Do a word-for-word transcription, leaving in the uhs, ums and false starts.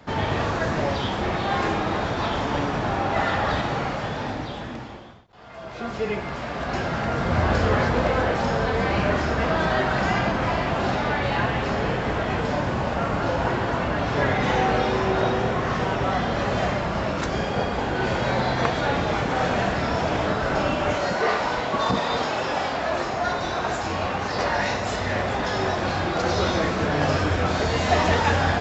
She's getting...